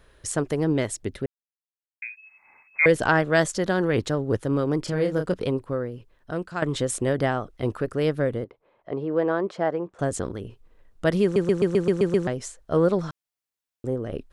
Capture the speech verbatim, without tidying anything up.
Something amiss between. His eye rested on Rachel with a momentary look of inquiry, unconscious no doubt, and quickly averted, and he went on chatting pleasantly. But he lives a little late.